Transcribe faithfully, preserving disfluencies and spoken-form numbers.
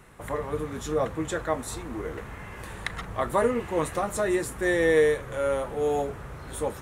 alături de celălalt Tulcea cam singurele. Acvariul Constanța este uh, o